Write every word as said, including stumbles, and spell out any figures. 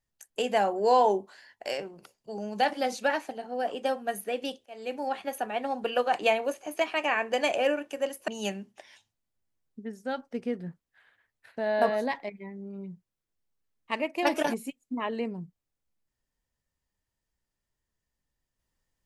إيه ده واو! آآ ومدبلج بقى، فاللي هو إيه ده هُم إزاي بيتكلموا وإحنا سامعينهم باللغة يعني بُصّي تحسّي إن إحنا كان عندنا error كده لسه مين. بالضبط كده. طب فلأ يعني حاجات كده ما فاكرة تتنسيش معلّمة.